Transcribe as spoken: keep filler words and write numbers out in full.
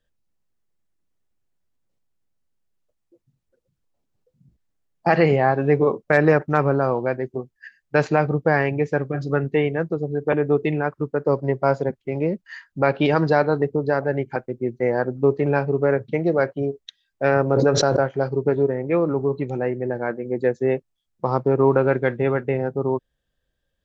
अरे यार देखो, पहले अपना भला होगा। देखो, दस लाख रुपए आएंगे सरपंच बनते ही ना, तो सबसे पहले दो तीन लाख रुपए तो अपने पास रखेंगे। बाकी हम ज्यादा, देखो ज्यादा नहीं खाते पीते यार, दो तीन लाख रुपए रखेंगे। बाकी अ, मतलब सात आठ लाख रुपए जो रहेंगे वो लोगों की भलाई में लगा देंगे। जैसे वहां पे रोड अगर गड्ढे वड्ढे हैं तो रोड